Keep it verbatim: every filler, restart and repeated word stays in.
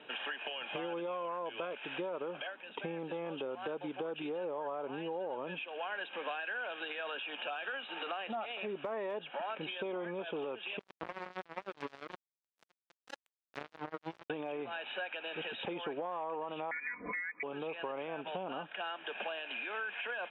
Here we are all back together, tuned in to W W L out of New Orleans. Wireless provider of the L S U Tigers, and tonight's not game too bad, considering this is a using a, a piece of wire running out window for an antenna. To plan your trip.